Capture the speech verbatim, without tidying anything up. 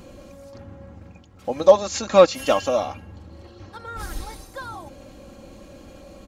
我们都是刺客型角色啊。